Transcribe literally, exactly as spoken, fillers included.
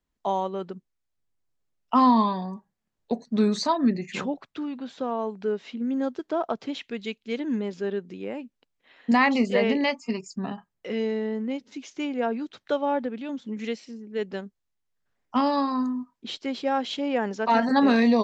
Ağladım. Aa, o duygusal mıydı çok? Çok duygusaldı. Filmin adı da Ateş Böceklerin Mezarı diye. Nerede İşte izledin? Netflix mi? e, Netflix değil ya, YouTube'da vardı, biliyor musun? Ücretsiz izledim. Aa, İşte ya şey, yani zaten bazen ama e, öyle